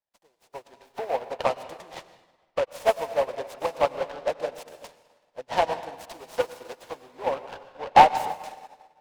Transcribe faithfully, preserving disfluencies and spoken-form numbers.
voted for the Constitution, but several delegates went on record against it, and Hamilton's two associates from New York were absent.